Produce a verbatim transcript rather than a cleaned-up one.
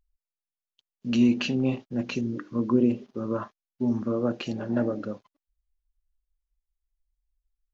Igihe kimwe na kimwe abagore baba bumva bakena n'abagabo